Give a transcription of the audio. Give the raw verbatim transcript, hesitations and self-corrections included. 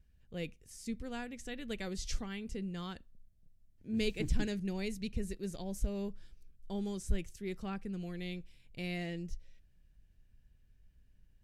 like super loud and excited. Like I was trying to not make a ton of noise because it was also almost like three o'clock in the morning, and